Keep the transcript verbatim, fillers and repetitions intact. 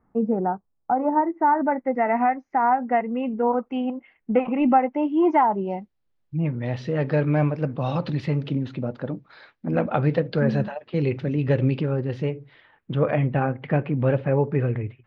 नहीं झेला। और ये हर साल बढ़ते जा रहा है, हर साल गर्मी दो तीन डिग्री बढ़ते ही जा रही है। नहीं वैसे अगर मैं मतलब बहुत रिसेंट की न्यूज़ की बात करूं, मतलब अभी तक तो ऐसा हम्म। था कि लिटरली गर्मी की वजह से जो एंटार्क्टिका की बर्फ है वो पिघल रही थी।